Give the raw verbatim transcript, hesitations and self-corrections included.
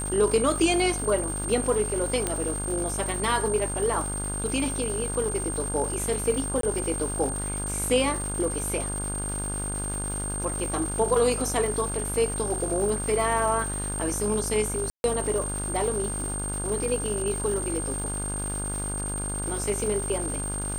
Lo que no tienes, bueno, bien por el que lo tenga, pero no sacas nada con mirar para el lado. Tú tienes que vivir con lo que te tocó y ser feliz con lo que te tocó, sea lo que sea. Porque tampoco los hijos salen todos perfectos o como uno esperaba, a veces uno se desilusiona, pero da lo mismo. Uno tiene que vivir con lo que le tocó. No sé si me entiende.